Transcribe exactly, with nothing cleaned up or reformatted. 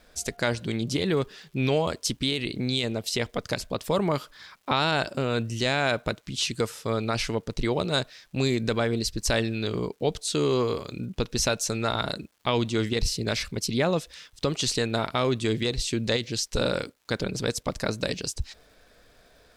каждую неделю, но теперь не на всех подкаст-платформах, а для подписчиков нашего Патреона мы добавили специальную опцию подписаться на аудиоверсии наших материалов, в том числе на аудиоверсию дайджеста, которая называется «Подкаст Дайджест».